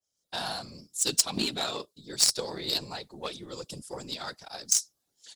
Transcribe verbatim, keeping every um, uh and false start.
Um, so tell me about your story and like what you were looking for in the archives.